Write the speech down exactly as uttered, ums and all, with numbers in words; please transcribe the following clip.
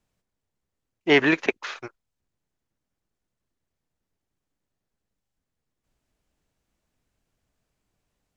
Evlilik teklifi.